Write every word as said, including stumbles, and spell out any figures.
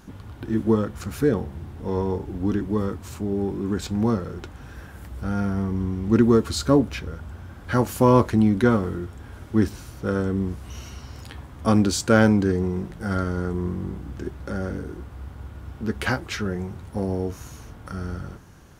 it work for film, or would it work for the written word? Um, would it work for sculpture? How far can you go with um, understanding um, the, uh, the capturing of uh,